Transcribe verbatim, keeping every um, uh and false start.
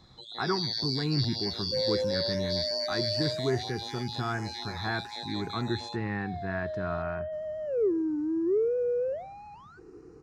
I don't blame people for voicing their opinions. I just wish that sometimes, perhaps, you would understand that, uh...